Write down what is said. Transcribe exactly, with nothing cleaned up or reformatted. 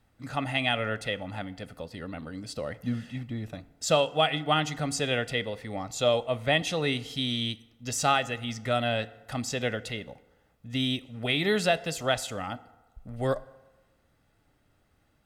come hang out at our table. I'm having difficulty remembering the story. You you do your thing. So why why don't you come sit at our table if you want? So eventually he decides that he's gonna come sit at our table. The waiters at this restaurant were